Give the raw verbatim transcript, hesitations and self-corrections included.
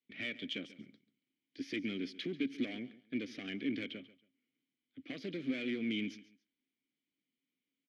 head adjustment. The signal is two bits long and a signed integer. A positive value means